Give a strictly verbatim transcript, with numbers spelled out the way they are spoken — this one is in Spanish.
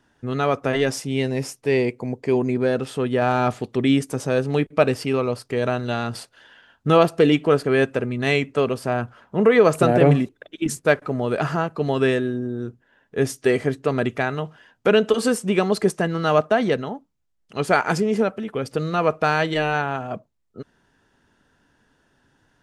en una batalla así en este como que universo ya futurista, ¿sabes? Muy parecido a los que eran las nuevas películas que había de Terminator, o sea, un rollo bastante Claro. militarista, como de, ajá, como del este ejército americano. Pero entonces digamos que está en una batalla, ¿no? O sea, así inicia la película, está en una batalla